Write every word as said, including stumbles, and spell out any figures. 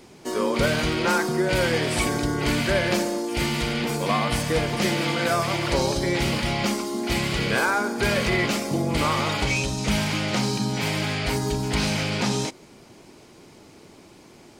Då denna göjsude laskee hiljaa ohi näyteikkunaan.